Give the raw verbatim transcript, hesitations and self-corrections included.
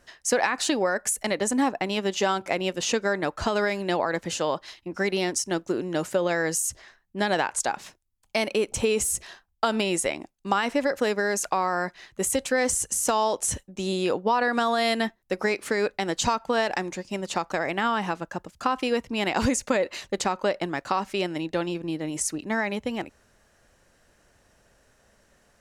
So it actually works, and it doesn't have any of the junk, any of the sugar, no coloring, no artificial ingredients, no gluten, no fillers, none of that stuff. And it tastes amazing. My favorite flavors are the citrus, salt, the watermelon, the grapefruit, and the chocolate. I'm drinking the chocolate right now. I have a cup of coffee with me, and I always put the chocolate in my coffee, and then you don't even need any sweetener or anything. And